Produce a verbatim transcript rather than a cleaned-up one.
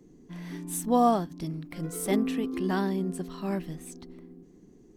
swathed in concentric lines of harvest,